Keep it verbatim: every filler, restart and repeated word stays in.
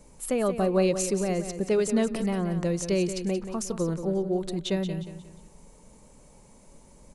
sailed by way of Suez, but there was no canal in those days to make possible an all-water journey.